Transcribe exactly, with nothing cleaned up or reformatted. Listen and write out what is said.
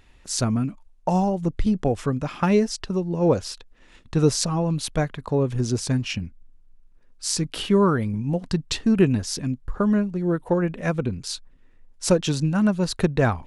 summon all the people from the highest to the lowest to the solemn spectacle of his ascension, securing multitudinous and permanently recorded evidence such as none of us could doubt,